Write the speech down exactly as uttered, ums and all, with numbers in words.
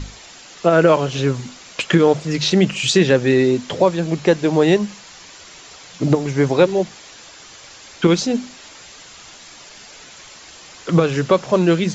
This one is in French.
Alors, j'ai... parce que en physique-chimie, tu sais, j'avais trois virgule quatre de moyenne. Donc, je vais vraiment. Toi aussi? Bah, je vais pas prendre le risque